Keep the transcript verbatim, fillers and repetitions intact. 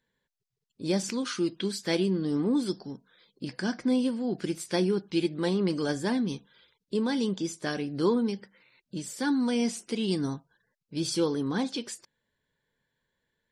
Я слушаю ту старинную музыку, и как наяву предстает перед моими глазами и маленький старый домик, и сам маэстрино, веселый мальчик.